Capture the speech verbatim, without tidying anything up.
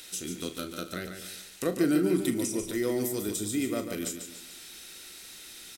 centottantatré, proprio nell'ultimo suo trionfo decisiva per il